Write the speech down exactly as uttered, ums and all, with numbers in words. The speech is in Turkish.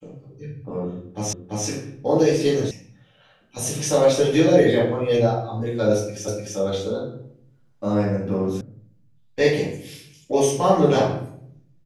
Doğru. Pas- Pasif, onu da şeyden Pasifik Savaşları diyorlar ya, Japonya ile Amerika arasındaki savaşları. Aynen doğru. Peki. Osmanlı'da